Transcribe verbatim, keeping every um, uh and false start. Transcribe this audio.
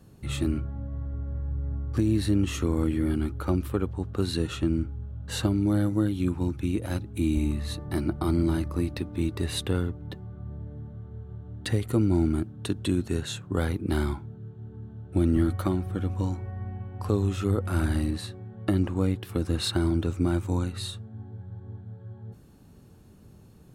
Please ensure you're in a comfortable position, somewhere where you will be at ease and unlikely to be disturbed. Take a moment to do this right now. When you're comfortable, close your eyes and wait for the sound of my voice.